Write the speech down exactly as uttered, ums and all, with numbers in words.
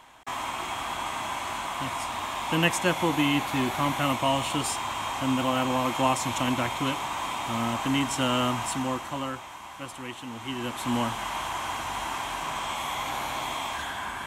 Next. The next step will be to compound and polish this, and that'll add a lot of gloss and shine back to it. Uh, if it needs uh, some more color restoration, we'll heat it up some more.